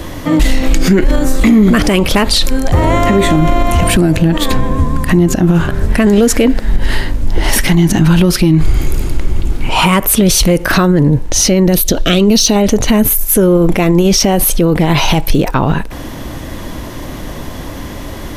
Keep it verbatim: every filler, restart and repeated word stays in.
Mach deinen Klatsch. Hab ich schon. Ich hab schon geklatscht. Kann jetzt einfach... Kann losgehen? Es kann jetzt einfach losgehen. Herzlich willkommen. Schön, dass du eingeschaltet hast zu Ganeshas Yoga Happy Hour.